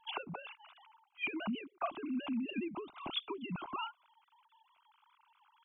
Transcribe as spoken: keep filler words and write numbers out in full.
sebe, že na ně padem neměli moc Hospodinova.